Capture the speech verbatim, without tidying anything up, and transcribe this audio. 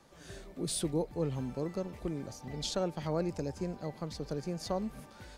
والسجق والهمبرجر وكل الأصناف. بنشتغل في حوالي ثلاثين أو خمسة وثلاثين صنف